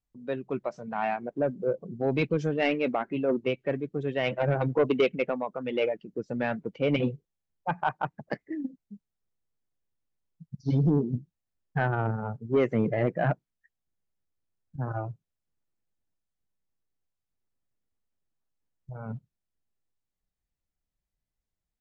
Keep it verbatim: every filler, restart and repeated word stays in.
बिल्कुल पसंद आया। मतलब वो भी खुश हो जाएंगे, बाकी लोग देखकर भी खुश हो जाएंगे, और हमको भी देखने का मौका मिलेगा कि उस समय हम तो थे नहीं। जी। हाँ, ये सही रहेगा। हाँ। हाँ।